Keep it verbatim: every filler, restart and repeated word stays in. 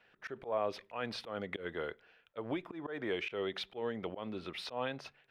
Triple R's Einstein A Go-Go, a weekly radio show exploring the wonders of science,